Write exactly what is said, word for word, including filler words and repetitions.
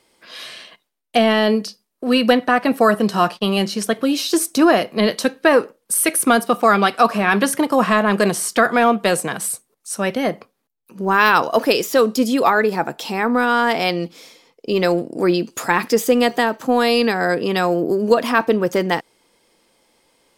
And we went back and forth and talking, and she's like, well, you should just do it. And it took about six months before I'm like, okay, I'm just going to go ahead. I'm going to start my own business. So I did. Wow. Okay. So did you already have a camera, and, you know, were you practicing at that point, or, you know, what happened within that?